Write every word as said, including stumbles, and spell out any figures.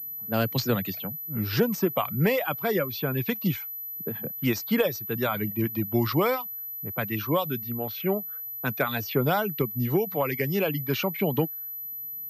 La réponse est dans la question. Je ne sais pas. Mais après, il y a aussi un effectif. Tout à fait. Qui est ce qu'il est, c'est-à-dire avec des, des beaux joueurs, mais pas des joueurs de dimension internationale, top niveau, pour aller gagner la Ligue des Champions. Donc,